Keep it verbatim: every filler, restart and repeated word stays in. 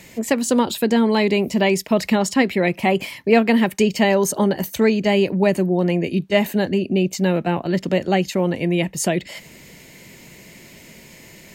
Thanks ever so much for downloading today's podcast. Hope you're okay. We are going to have details on a three-day weather warning that you definitely need to know about a little bit later on in the episode.